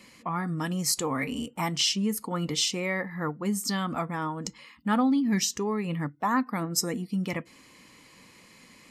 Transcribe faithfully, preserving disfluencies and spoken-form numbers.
our money story, and she is going to share her wisdom around not only her story and her background so that you can get a